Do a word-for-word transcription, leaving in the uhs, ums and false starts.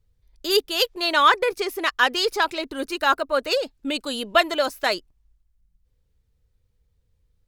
ఈ కేక్ నేను ఆర్డర్ చేసిన అదే చాక్లెట్ రుచి కాకపోతే, మీకు ఇబ్బందులు వస్తాయి!